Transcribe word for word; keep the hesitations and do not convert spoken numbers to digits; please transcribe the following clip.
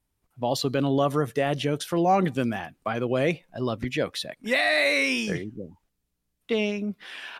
I've also been a lover of dad jokes for longer than that. By the way, I love your joke segment. Yay! There you go. Ding.